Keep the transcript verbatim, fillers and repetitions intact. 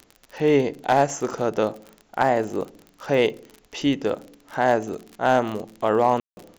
He asked as he picked his arm around